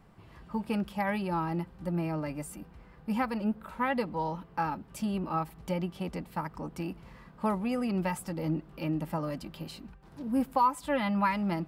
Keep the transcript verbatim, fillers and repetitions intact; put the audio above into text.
who can carry on the Mayo legacy. We have an incredible uh, team of dedicated faculty who are really invested in, in the fellow education. We foster an environment